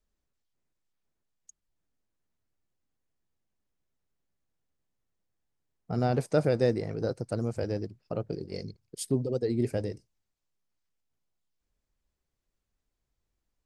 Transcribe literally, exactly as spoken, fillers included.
انا عرفتها في اعدادي، يعني بدات اتعلمها في اعدادي الحركه دي، يعني الاسلوب ده بدا يجي لي في اعدادي.